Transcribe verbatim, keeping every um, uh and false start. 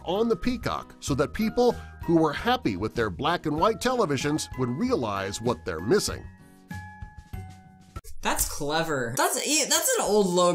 on the Peacock so that people who were happy with their black and white televisions would realize what they're missing. That's clever. That's that's an old logo.